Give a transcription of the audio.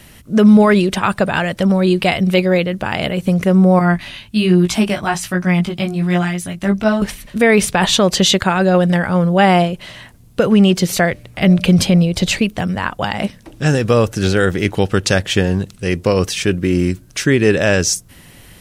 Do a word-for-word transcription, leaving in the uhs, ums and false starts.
the more you talk about it, the more you get invigorated by it. I think the more you take it less for granted and you realize like they're both very special to Chicago in their own way, but we need to start and continue to treat them that way. And they both deserve equal protection. They both should be treated as